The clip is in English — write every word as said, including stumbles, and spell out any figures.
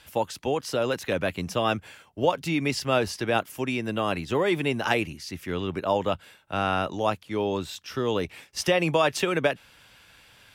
Fox Sports. So let's go back in time. What do you miss most about footy in the nineties or even in the eighties if you're a little bit older, uh, like yours truly? Standing by too in about...